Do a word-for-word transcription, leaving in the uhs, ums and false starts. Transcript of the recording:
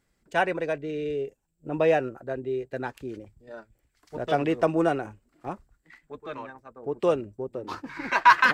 cari mereka di Nambayan dan di Tenaki ini. Ya. Datang di Tambunan lah. Hah? Putun yang satu. Putun, Putun.